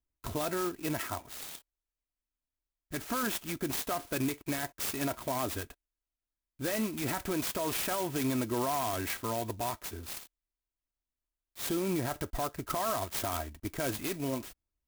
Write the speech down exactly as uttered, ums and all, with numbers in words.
Clutter in a house. At first, you can stuff the knickknacks in a closet. Then you have to install shelving in the garage for all the boxes. Soon you have to park the car outside because it won't